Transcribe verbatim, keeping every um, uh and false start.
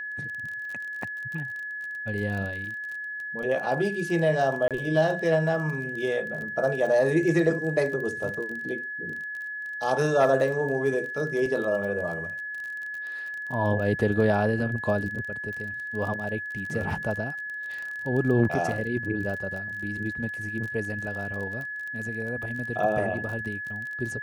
बढ़िया भाई। मुझे अभी किसी ने कहा मणिलाल तेरा नाम ये पता नहीं क्या था, इसी इसी टाइप पे कुछ था तो like, आधे से ज्यादा टाइम वो मूवी देखता तो यही चल रहा था मेरे दिमाग में। ओ भाई तेरे को याद है जब हम कॉलेज में पढ़ते थे, वो हमारा एक टीचर हम्म, आता था और वो लोगों के हाँ चेहरे ही भूल जाता था, बीच बीच में किसी की भी प्रेजेंट लगा रहा होगा, ऐसे कहता था भाई मैं तेरे को पहली हाँ बार देख रहा हूँ, फिर सब